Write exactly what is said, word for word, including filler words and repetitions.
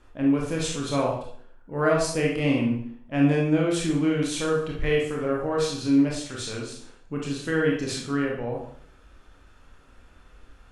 and with this result, or else they gain, and then those who lose serve to pay for their horses and mistresses, which is very disagreeable.